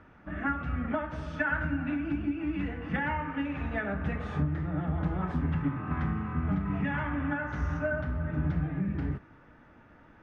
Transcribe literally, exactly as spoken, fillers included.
How much I need, count me an addiction. Count myself.